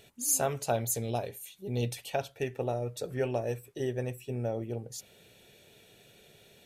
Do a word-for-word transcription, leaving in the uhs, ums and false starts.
Sometimes in life, you need to cut people out of your life even if you know you'll miss them.